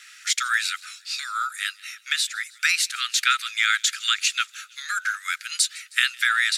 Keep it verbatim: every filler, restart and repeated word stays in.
Stories of horror and mystery based on Scotland Yard's collection of murder weapons and various